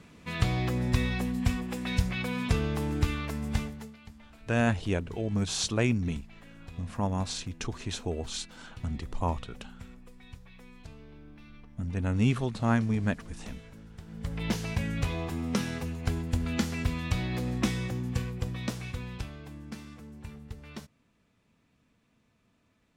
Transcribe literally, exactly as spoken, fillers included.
There he had almost slain me, and from us he took his horse and departed. And in an evil time we met with him.